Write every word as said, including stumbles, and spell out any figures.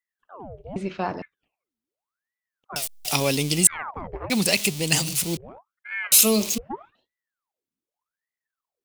إنجليزي فعلًا. هو الإنجليزي حاجة متأكد منها المفروض. المفروض.